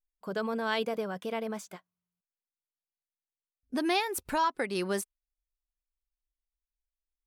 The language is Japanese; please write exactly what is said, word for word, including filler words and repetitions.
子供の間で分けられました。The man's property was